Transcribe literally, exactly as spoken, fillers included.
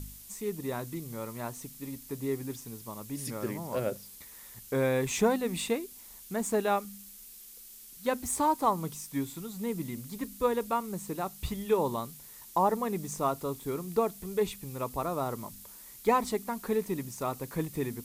tavsiyedir yani, bilmiyorum ya, siktir git de diyebilirsiniz bana, bilmiyorum siktir ama. Evet. Ee, şöyle bir şey mesela, ya bir saat almak istiyorsunuz, ne bileyim gidip böyle, ben mesela pilli olan Armani bir saate atıyorum dört bin beş bin lira para vermem. Gerçekten kaliteli bir saate, kaliteli bir